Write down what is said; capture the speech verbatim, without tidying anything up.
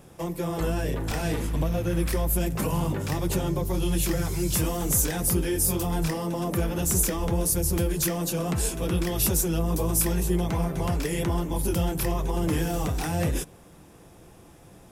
Gar nicht, ey, am aller der Kopf wegdrum. Habe keinen Bock, weil du nicht rappen kannst. R zwei D zu Reinhammer, wäre das ist Star Wars, wärst du der wie Georgia. Weil du nur Scheiße laberst, weil ich niemand mag, man. Niemand mochte deinen Part, man, yeah, ey.